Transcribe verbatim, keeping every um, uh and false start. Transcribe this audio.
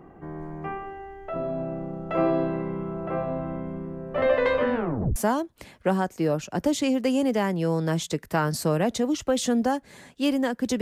Rahatlıyor. Ataşehir'de yeniden yoğunlaştıktan sonra Çavuşbaşı'nda yerine akıcı